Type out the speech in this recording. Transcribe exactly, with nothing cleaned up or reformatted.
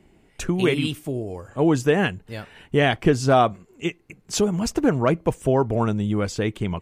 two eighty-four. Oh, it was then? Yeah. Yeah, because uh, it, so it must have been right before Born in the U S A came out.